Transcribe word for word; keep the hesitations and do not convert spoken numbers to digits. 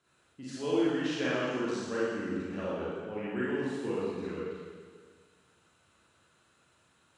He slowly reached down towards his right boot and held it, while he wriggled his foot into it.